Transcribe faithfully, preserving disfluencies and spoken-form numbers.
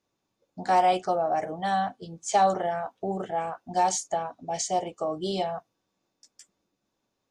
Garaiko babarruna, intxaurra, urra, gazta, baserriko ogia...